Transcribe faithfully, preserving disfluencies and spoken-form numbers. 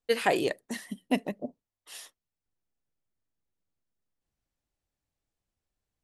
في الحقيقة.